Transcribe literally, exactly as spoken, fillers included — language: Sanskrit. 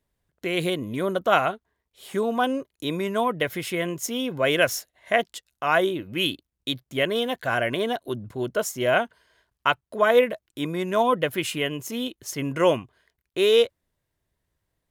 तेः न्यूनता human immunodeficiency virus H I वि इत्यनेन कारणेन उद्भूतस्य अक्वैर्ड् इम्युनोडेफिशियेन्सी सिण्ड्रोम् ए